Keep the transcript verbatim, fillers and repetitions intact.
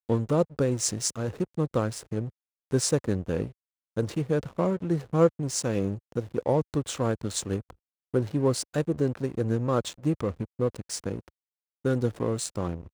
On that basis I hypnotized him the second day, and he had hardly heard me saying that he ought to try to sleep, when he was evidently in a much deeper hypnotic state than the first time.